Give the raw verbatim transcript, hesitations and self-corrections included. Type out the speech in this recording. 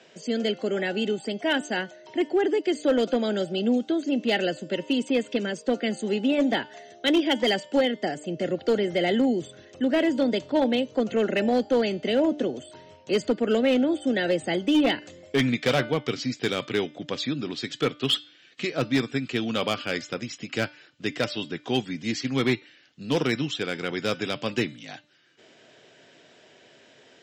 del coronavirus en casa, recuerde que solo toma unos minutos limpiar las superficies que más toca en su vivienda, manijas de las puertas, interruptores de la luz, lugares donde come, control remoto, entre otros. Esto por lo menos una vez al día. En Nicaragua persiste la preocupación de los expertos que advierten que una baja estadística de casos de COVID diecinueve no reduce la gravedad de la pandemia.